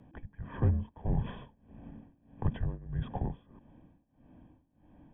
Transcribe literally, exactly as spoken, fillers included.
Keep your friends close, but your enemies closer.